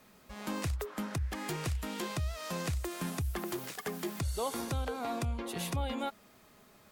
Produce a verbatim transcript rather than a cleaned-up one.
دخترم چشمای من